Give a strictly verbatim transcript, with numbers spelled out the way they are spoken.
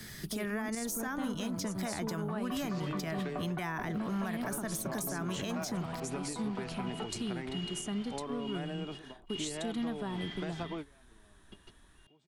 Bikin ranar samun 'yancin kai a jamhuriyar Nijar, inda al'ummar kasar suka samu 'yancin kai.